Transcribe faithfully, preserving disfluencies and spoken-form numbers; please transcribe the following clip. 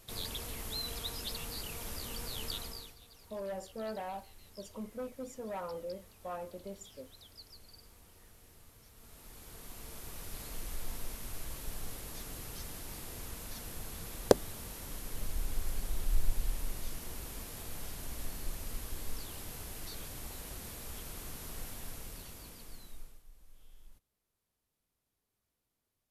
Hoyerswerda was completely surrounded by the district.